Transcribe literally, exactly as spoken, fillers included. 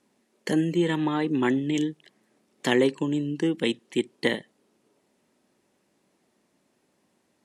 தந்திரமாய் மண்ணில் தலைகுனிந்து வைத்திட்ட